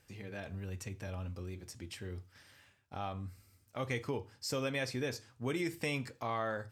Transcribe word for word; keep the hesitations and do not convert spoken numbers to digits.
to hear that and really take that on and believe it to be true. Um, okay, cool. So let me ask you this. What do you think are